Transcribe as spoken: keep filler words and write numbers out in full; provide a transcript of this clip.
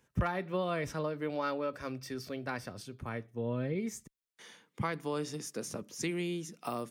Pride Voice. Hello everyone, welcome to Swing 大小事 Pride Voice. Pride Voice is the sub-series of